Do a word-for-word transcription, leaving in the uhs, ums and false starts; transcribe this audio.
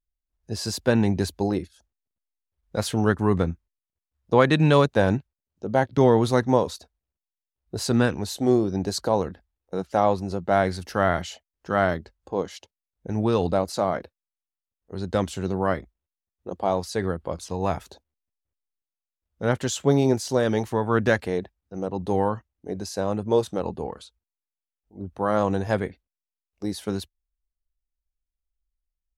is suspending disbelief. That's from Rick Rubin. Though I didn't know it then, the back door was like most. The cement was smooth and discolored by the thousands of bags of trash, dragged, pushed, and willed outside. There was a dumpster to the right, and a pile of cigarette butts to the left. And after swinging and slamming for over a decade, the metal door made the sound of most metal doors. It was brown and heavy, at least for this